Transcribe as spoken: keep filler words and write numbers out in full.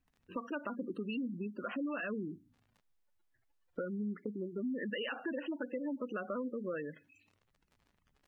الفقرة بتاعت الأتوبيس دي بتبقى حلوة قوي. فمن كانت من ضمن انت ايه اكتر رحلة فاكرها انت طلعتها وانت صغير؟